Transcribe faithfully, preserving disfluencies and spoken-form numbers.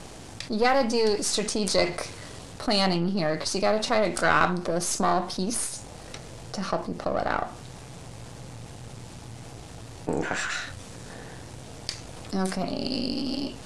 You got to do strategic planning here, because you got to try to grab the small piece to help you pull it out. Okay.